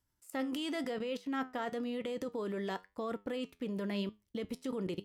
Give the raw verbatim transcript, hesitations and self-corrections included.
സംഗീത ഗവേഷണ അക്കാദമിയുടേതുപോലുള്ള കോർപ്പറേറ്റ് പിന്തുണയും ലഭിച്ചുകൊണ്ടിരിക്കുന്നു.